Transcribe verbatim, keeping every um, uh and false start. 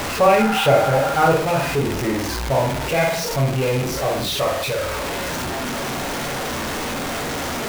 Find shutter alpha phases from caps ambience on the structure.